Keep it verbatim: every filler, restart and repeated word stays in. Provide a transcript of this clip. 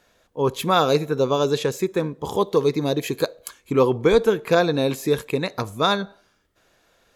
או תשמע, ראיתי את הדבר הזה שעשיתם פחות טוב, הייתי מעדיף שכ... כאילו הרבה יותר קל לנהל שיח כנה, אבל